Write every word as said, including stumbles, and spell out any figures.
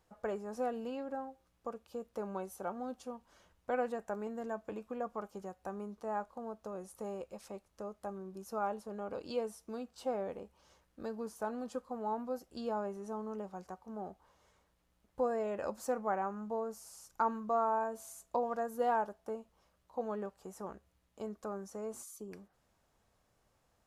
aprecias el libro porque te muestra mucho, pero ya también de la película porque ya también te da como todo este efecto también visual, sonoro, y es muy chévere. Me gustan mucho como ambos, y a veces a uno le falta como poder observar ambos, ambas obras de arte como lo que son. Entonces sí.